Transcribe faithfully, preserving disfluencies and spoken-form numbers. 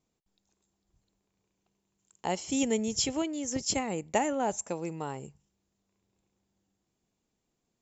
афина ничего не изучает дай ласковый май